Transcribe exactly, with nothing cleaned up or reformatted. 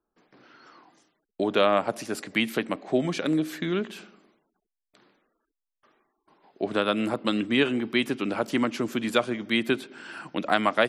Oder hat sich das Gebet vielleicht mal komisch angefühlt? Oder dann hat man mit mehreren gebetet und da hat jemand schon für die Sache gebetet und einmal reicht